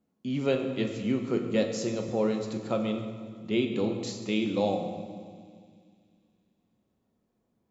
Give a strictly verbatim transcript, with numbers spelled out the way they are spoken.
Even if you could get Singaporeans to come in, they don't stay long.